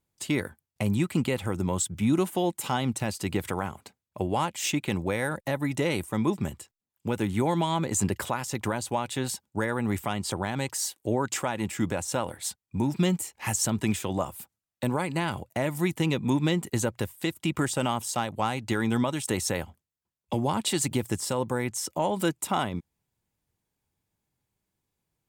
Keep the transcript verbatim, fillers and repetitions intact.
tier, and you can get her the most beautiful time-tested gift around, a watch she can wear every day from Movement. Whether your mom is into classic dress watches, rare and refined ceramics, or tried-and-true bestsellers, Movement has something she'll love. And right now, everything at Movement is up to fifty percent off site-wide during their Mother's Day sale. A watch is a gift that celebrates all the time